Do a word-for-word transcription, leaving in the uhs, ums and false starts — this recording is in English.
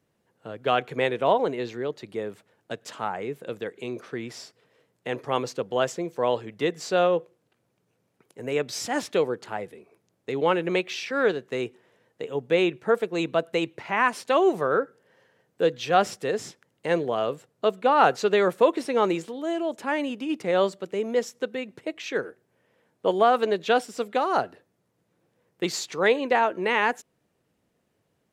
Uh, God commanded all in Israel to give a tithe of their increase and promised a blessing for all who did so. And they obsessed over tithing. They wanted to make sure that they, they obeyed perfectly, but they passed over the justice and love of God. So they were focusing on these little tiny details, but they missed the big picture, the love and the justice of God. They strained out gnats